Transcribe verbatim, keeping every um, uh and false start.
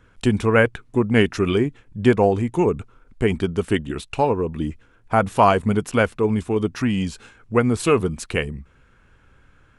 Tintoret good-naturedly did all he could, painted the figures tolerably, had five minutes left only for the trees, when the servants came.